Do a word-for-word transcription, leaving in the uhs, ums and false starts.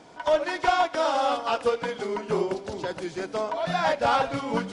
onígàngàn àtònílù yòókù ṣe ti ṣe tán ẹ̀dá lù.